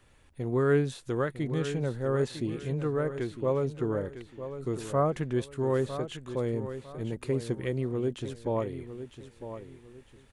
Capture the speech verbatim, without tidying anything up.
And whereas the recognition of heresy, indirect as well as direct, goes far to destroy such claim in the case of any religious body.